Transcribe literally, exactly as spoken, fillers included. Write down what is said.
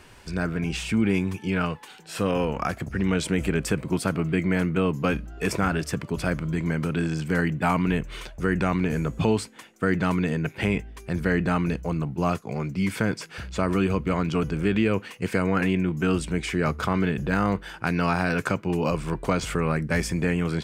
doesn't have any shooting, you know, so I could pretty much make it a typical type of big man build, but it's not a typical type of big man build. It is very dominant, very dominant in the post, very dominant in the paint, and very dominant on the block on defense. So I really hope y'all enjoyed the video. If y'all want any new builds, make sure y'all comment it down. I know I had a couple of requests for like Dyson Daniels and